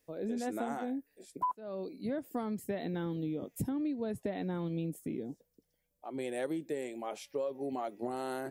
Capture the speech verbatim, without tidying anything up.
Well, isn't it's that not. something? It's not. So you're from Staten Island, New York. Tell me what Staten Island means to you. I mean, everything. My struggle, my grind,